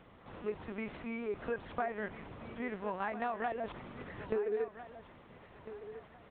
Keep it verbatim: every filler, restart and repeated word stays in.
Mitsubishi Eclipse Spider. Beautiful. I know, right?